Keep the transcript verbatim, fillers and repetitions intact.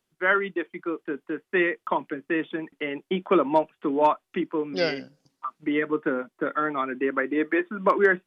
very difficult to, to say compensation in equal amounts to what people may yeah. be able to, to earn on a day-by-day basis. But we are